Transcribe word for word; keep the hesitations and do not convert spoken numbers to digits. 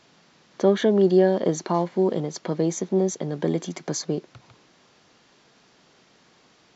social media is powerful in its pervasiveness and ability to persuade